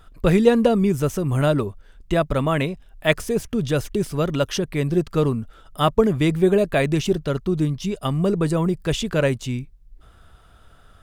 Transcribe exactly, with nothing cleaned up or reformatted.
पहिल्यांदा मी जसं म्हणालो त्याप्रमाणे ॲक्सेस टू जस्टीसवर लक्ष केंद्रित करून आपण वेगवेगळ्या कायदेशीर तरतुदींची अंमलबजावणी कशी करायची?